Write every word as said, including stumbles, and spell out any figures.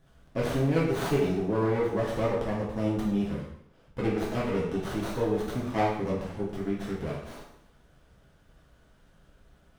As she neared the city, the warriors rushed out upon the plain to meet her, but it was evident that Cecile was too high for them to hope to reach her depths.